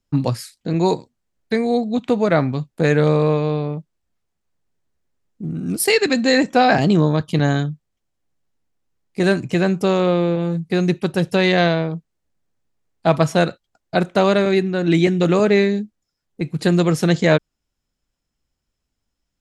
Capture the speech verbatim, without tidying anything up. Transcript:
Ambos. Tengo, tengo gusto por ambos, pero no sé, depende del estado de ánimo más que nada. ¿Qué tan, qué tanto, qué tan dispuesto estoy a, a pasar harta hora viendo, leyendo lore, escuchando personajes hablar?